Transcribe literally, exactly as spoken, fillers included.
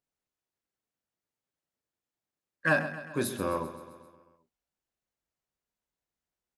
Eh, questo